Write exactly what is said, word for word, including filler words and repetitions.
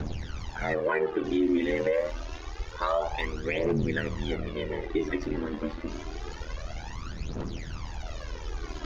I want to be a millionaire. How and when will I be a millionaire is actually one question.